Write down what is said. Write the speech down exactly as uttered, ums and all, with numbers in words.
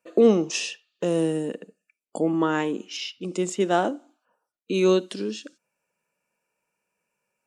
uns uh, com mais intensidade e outros